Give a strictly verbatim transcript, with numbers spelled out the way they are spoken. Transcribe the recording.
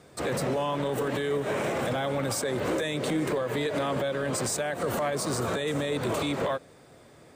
It's long overdue, and I want to say thank you to our Vietnam veterans, the sacrifices that they made to keep our